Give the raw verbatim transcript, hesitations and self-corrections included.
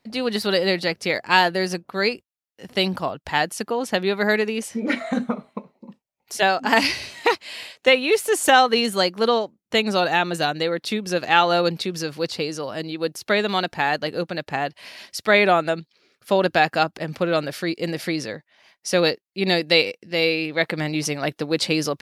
I do just want to interject here. Uh, there's a great thing called padsicles. Have you ever heard of these? No. So uh, they used to sell these like little things on Amazon. They were tubes of aloe and tubes of witch hazel, and you would spray them on a pad, like open a pad, spray it on them, fold it back up, and put it on the free in the freezer. So it, you know, they they recommend using like the witch hazel